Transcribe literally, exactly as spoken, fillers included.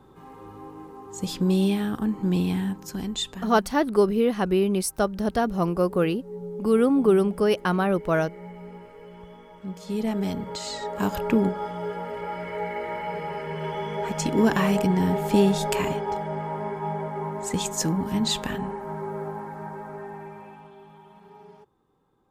হঠাৎ গভীৰ হাবিৰ নিস্তব্ধতা ভংগ কৰি গুৰুম গুৰুমকৈ আমাৰ ওপৰত jeder Mensch, auch du, hat die ureigene Fähigkeit, sich zu entspannen.